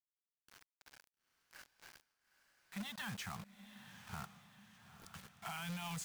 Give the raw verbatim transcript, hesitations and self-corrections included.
Can you do it, Trump? Huh. Uh, no,